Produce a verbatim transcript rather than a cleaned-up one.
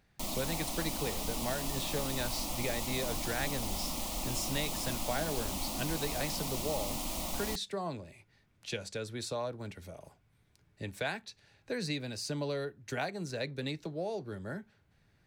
So I think it's pretty clear that Martin is showing us the idea of dragons and snakes and fireworms under the ice of the wall pretty strongly, just as we saw at Winterfell. In fact, there's even a similar dragon's egg beneath the wall rumor,